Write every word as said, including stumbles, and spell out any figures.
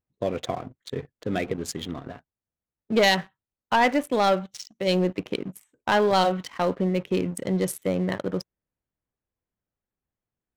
a lot of time to to make a decision like that. Yeah, I just loved being with the kids. I loved helping the kids and just seeing that little